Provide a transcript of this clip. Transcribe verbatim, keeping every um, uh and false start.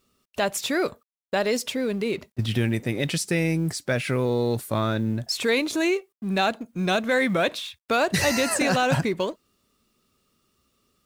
That's true. That is true indeed. Did you do anything interesting, special, fun? Strangely, not not very much, but I did see a lot of people.